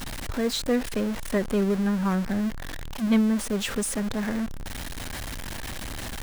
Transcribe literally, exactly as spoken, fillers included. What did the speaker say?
pledged their faith that they would not harm her, and a message was sent to her.